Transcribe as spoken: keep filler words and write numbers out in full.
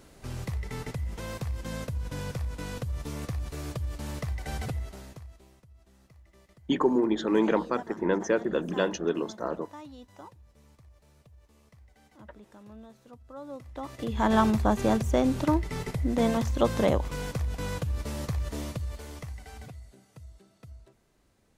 I comuni sono in gran parte finanziati dal bilancio dello Stato. Aplicamos nuestro producto y jalamos hacia el centro de nuestro trébol.